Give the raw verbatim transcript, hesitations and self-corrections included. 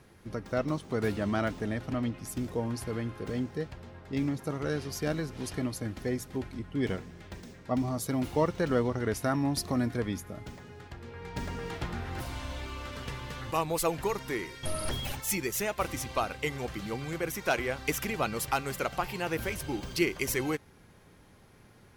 Contactarnos puede llamar al teléfono veinticinco once veinte veinte y en nuestras redes sociales búsquenos en Facebook y Twitter. Vamos a hacer un corte, luego regresamos con la entrevista. Vamos a un corte. Si desea participar en Opinión Universitaria, escríbanos a nuestra página de Facebook Y S U.